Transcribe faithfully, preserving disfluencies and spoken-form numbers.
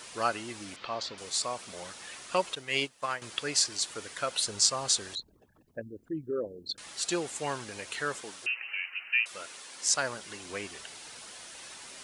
Roddy, the possible sophomore, helped a maid find places for the cups and saucers, and the three girls, still formed in a careful group, silently waited.